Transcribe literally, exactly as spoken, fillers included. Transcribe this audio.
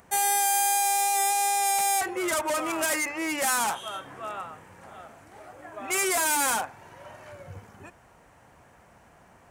Lia bominga ilia. Lia.